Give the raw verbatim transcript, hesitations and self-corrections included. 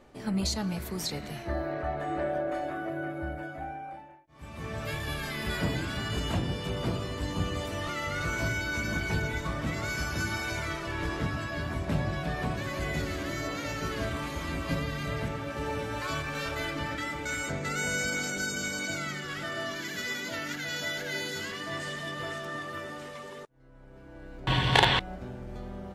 हमेशा महफूज रहते हैं।